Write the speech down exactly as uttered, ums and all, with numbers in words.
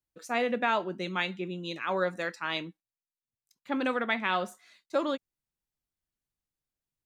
excited about. Would they mind giving me an hour of their time, coming over to my house? Totally.